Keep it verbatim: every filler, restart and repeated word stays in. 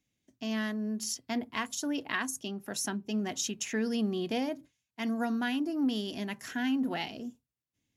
and, and actually asking for something that she truly needed and reminding me in a kind way